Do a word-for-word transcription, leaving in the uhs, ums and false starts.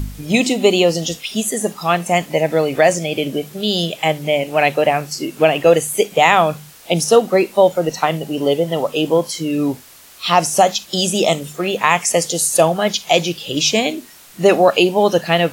YouTube videos and just pieces of content that have really resonated with me. And then when I go down to, when I go to sit down, I'm so grateful for the time that we live in, that we're able to have such easy and free access to so much education, that we're able to kind of